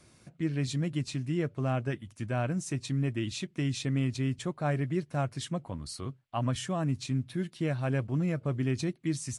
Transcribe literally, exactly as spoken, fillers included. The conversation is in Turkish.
Bir rejime geçildiği yapılarda iktidarın seçimle değişip değişemeyeceği çok ayrı bir tartışma konusu, ama şu an için Türkiye hala bunu yapabilecek bir sistem